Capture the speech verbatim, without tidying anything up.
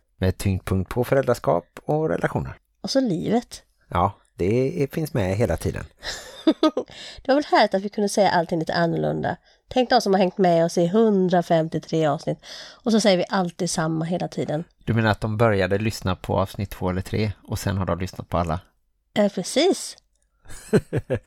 Med tyngdpunkt på föräldraskap och relationer. Och så livet. Ja, det finns med hela tiden. Det var väl härligt att vi kunde säga allting lite annorlunda. Tänk de som har hängt med oss i hundrafemtiotre avsnitt. Och så säger vi alltid samma hela tiden. Du menar att de började lyssna på avsnitt två eller tre och sen har de lyssnat på alla? Ja, precis.